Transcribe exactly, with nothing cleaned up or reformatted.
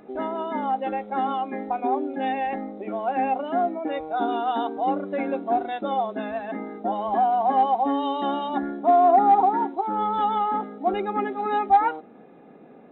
Delle campanone si erano le ca forte il corredone oh oh oh oh oh oh oh oh oh oh oh oh oh oh oh